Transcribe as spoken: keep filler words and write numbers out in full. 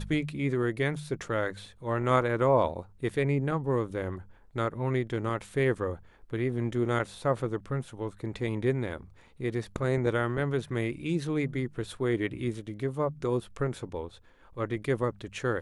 speak either against the tracts or not at all, if any number of them not only do not favor, but even do not suffer the principles contained in them. It is plain that our members may easily be persuaded either to give up those principles or to give up the church.